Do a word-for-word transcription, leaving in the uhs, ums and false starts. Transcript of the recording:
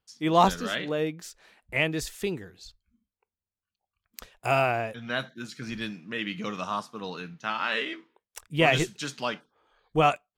He lost his right? legs and his fingers. Uh, and that is because he didn't maybe go to the hospital in time? Yeah. Just, he, just like... Well,